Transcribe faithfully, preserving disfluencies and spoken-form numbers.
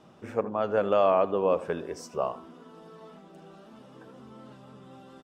फरमाते ला अदवा फिल इस्लाम,